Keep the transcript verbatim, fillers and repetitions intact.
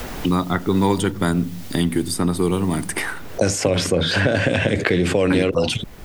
Aklımda olacak, ben en kötü sana sorarım artık. Sor sor. Kaliforniya roll çok